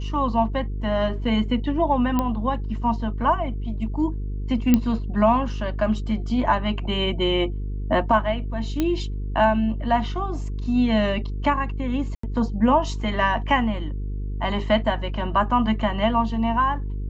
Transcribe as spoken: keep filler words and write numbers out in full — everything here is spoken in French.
chose. En fait, euh, c'est, c'est toujours au même endroit qu'ils font ce plat. Et puis, du coup, c'est une sauce blanche, euh, comme je t'ai dit, avec des, des euh, pareil, pois chiches. Euh, la chose qui, euh, qui caractérise cette sauce blanche, c'est la cannelle. Elle est faite avec un bâton de cannelle en général.